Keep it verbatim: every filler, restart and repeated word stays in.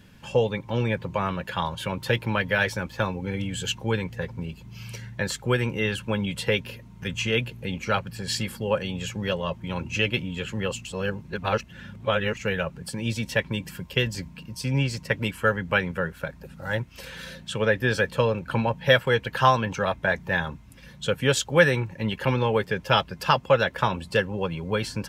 holding only at the bottom of the column. So I'm taking my guys and I'm telling them we're going to use a squidding technique. And squidding is when you take the jig and you drop it to the seafloor and you just reel up. You don't jig it, you just reel straight up. It's an easy technique for kids. It's an easy technique for everybody and very effective, all right? So what I did is I told them to come up halfway up the column and drop back down. So if you're squidding and you're coming all the way to the top, the top part of that column is dead water. You're wasting